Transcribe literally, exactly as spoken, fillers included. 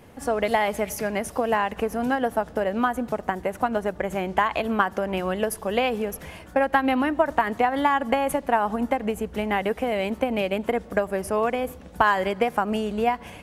Sobre la deserción escolar, que es uno de los factores más importantes cuando se presenta el matoneo en los colegios, pero también muy importante hablar de ese trabajo interdisciplinario que deben tener entre profesores, padres de familia